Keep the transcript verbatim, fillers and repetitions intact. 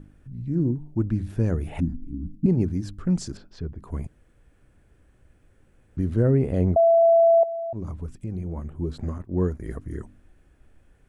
"You would be very happy with any of these princes," said the queen. "Be very angry in love with anyone who is not worthy of you."